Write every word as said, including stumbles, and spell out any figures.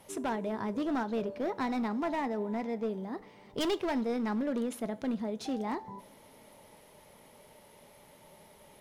மாசுபாடு அதிகமாகவே இருக்குது. ஆனால் நம்ம தான் அதை உணர்றதே இல்லை. இன்னைக்கு வந்து நம்மளுடைய சிறப்பு நிகழ்ச்சியில்